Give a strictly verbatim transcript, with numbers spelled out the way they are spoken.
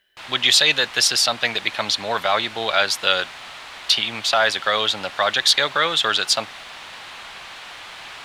Would you say that this is something that becomes more valuable as the team size grows and the project scale grows, or is it some